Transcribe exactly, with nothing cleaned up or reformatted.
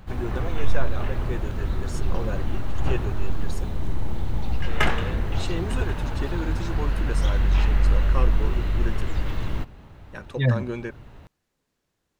Ödemen geçerli. Amerika'ya da ödeyebilirsin. O vergiyi Türkiye'de ödeyebilirsin. Ee, şeyimiz öyle. Türkiye'de üretici boyutuyla sadece şeyimiz var. Kargo, üretim. Yani toptan yani. gönder